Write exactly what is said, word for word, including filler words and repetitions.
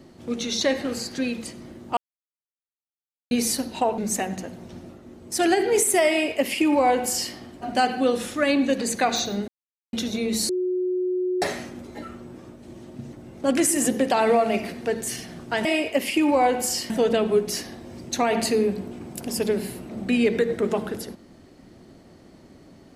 which is Sheffield Street, East Houghton Centre. So let me say a few words that will frame the discussion. Introduce. Now this is a bit ironic, but I say a few words. I thought I would try to sort of be a bit provocative.